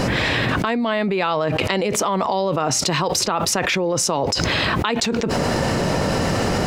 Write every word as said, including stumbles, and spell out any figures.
I'm Mayim Bialik, and it's on all of us to help stop sexual assault. I took the...